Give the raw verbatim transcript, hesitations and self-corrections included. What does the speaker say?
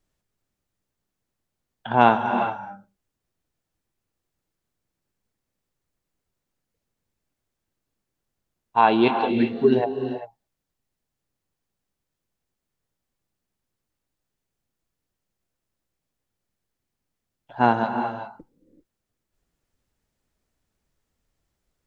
हाँ हाँ। हाँ ये तो बिल्कुल है। हाँ हाँ हाँ।